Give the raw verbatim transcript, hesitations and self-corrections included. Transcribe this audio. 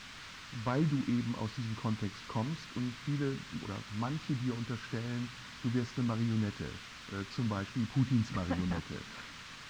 weil du eben aus diesem Kontext kommst und viele oder manche dir unterstellen, du wärst eine Marionette, äh, zum Beispiel Putins Marionette.